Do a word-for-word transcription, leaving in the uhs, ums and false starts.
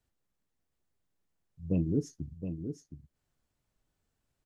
Bellissimo, bellissimo.